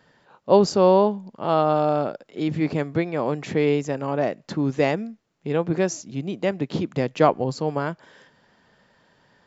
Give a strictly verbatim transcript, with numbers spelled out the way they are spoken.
Also, uh if you can bring your own trays and all that to them, you know because you need them to keep their job also mah